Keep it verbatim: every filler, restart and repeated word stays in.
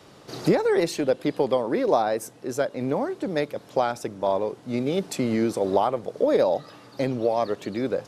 The other issue that people don't realize is that in order to make a plastic bottle, you need to use a lot of oil and water to do this.